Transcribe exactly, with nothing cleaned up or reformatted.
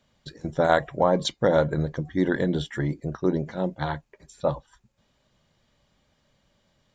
is in fact widespread in the computer industry, including Compaq itself.